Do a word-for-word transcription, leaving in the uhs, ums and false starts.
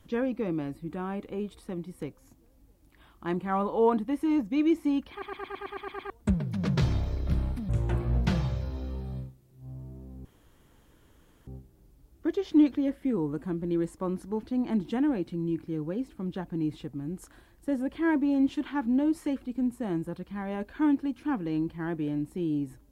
Jerry Gomez, who died aged seventy-six. I'm Carol Orr, and this is B B C. British Nuclear Fuel, the company responsible for and generating nuclear waste from Japanese shipments, says the Caribbean should have no safety concerns that a carrier currently travelling Caribbean seas.